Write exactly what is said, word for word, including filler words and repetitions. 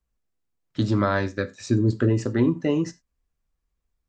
Que demais, deve ter sido uma experiência bem intensa.